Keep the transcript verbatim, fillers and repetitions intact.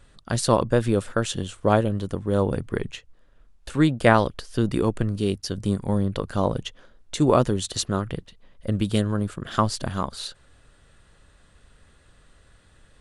I saw a bevy of hearses ride under the railway bridge. Three galloped through the open gates of the Oriental College. Two others dismounted and began running from house to house.